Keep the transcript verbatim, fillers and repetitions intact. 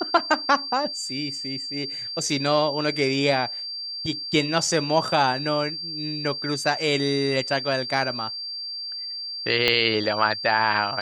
Sí, sí, sí. O si no, uno que diga que quien no se moja no, no cruza el charco del karma. Sí, lo mataba.